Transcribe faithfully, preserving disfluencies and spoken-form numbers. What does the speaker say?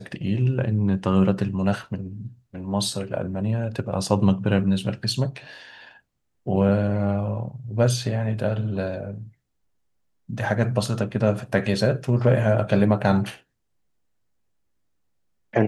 تقيل، لأن تغيرات المناخ من من مصر لألمانيا تبقى صدمة كبيرة بالنسبة لجسمك. و- وبس يعني ده ال... دي حاجات بسيطة كده في التجهيزات، والباقي هكلمك عنه.